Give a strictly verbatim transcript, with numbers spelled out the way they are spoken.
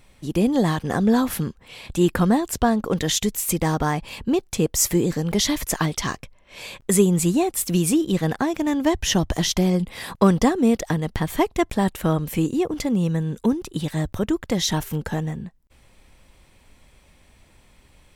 den Laden am Laufen. Die Commerzbank unterstützt Sie dabei mit Tipps für Ihren Geschäftsalltag. Sehen Sie jetzt, wie Sie Ihren eigenen Webshop erstellen und damit eine perfekte Plattform für Ihr Unternehmen und Ihre Produkte schaffen können.